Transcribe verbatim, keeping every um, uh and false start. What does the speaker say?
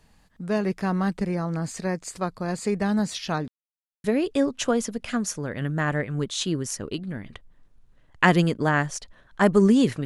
Velika materijalna sredstva koja se I danas šalju. Very ill choice of a counselor in a matter in which she was so ignorant. Adding at last, I believe